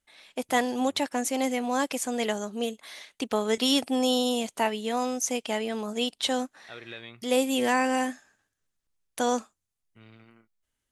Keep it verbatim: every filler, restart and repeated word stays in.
Están muchas canciones de moda que son de los dos mil, tipo Britney, está Beyoncé, que habíamos dicho, Avril Lavigne. Lady Gaga, todo. Mm.